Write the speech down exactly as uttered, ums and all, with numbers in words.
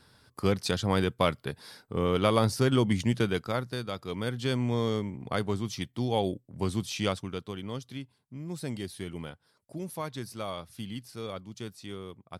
cărți și așa mai departe. La lansările obișnuite de carte, dacă mergem, ai văzut și tu, au văzut și ascultătorii noștri, nu se înghesuie lumea. Cum faceți la Filit să aduceți